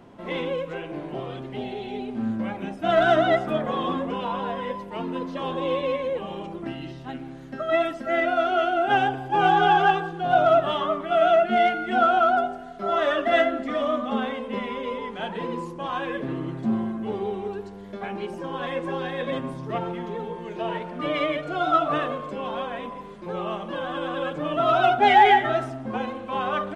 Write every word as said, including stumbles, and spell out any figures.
Heaven would be when the stars were all right from the jolly old Grecian, where still and float no longer in youth. I'll lend you my name and inspire you to good, and besides I'll instruct you like needle and twine, the myrtle of Venus and